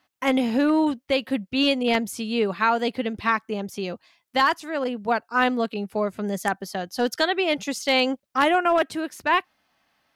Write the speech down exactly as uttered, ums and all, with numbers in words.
and who they could be in the M C U, how they could impact the M C U. That's really what I'm looking for from this episode. So it's going to be interesting. I don't know what to expect.